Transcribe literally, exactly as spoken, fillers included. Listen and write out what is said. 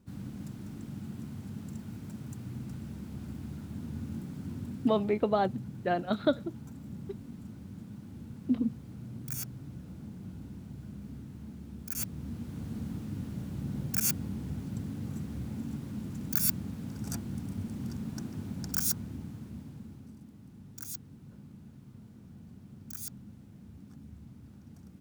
Mummy को बाद में जाना।